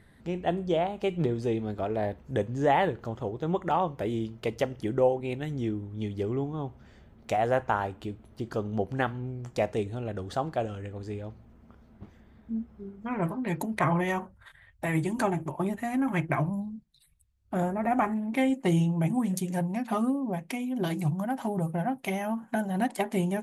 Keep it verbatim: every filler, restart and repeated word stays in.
cái đánh giá cái điều gì mà gọi là định giá được cầu thủ tới mức đó không? Tại vì cả trăm triệu đô nghe nó nhiều nhiều dữ luôn không? Cả gia tài kiểu chỉ cần một năm trả tiền thôi là đủ sống cả đời rồi còn gì không? Nó là vấn đề cung cầu đây không? Tại vì những câu lạc bộ như thế nó hoạt động, ờ, nó đá banh cái tiền bản quyền truyền hình các thứ và cái lợi nhuận của nó thu được là rất cao nên là nó trả tiền cho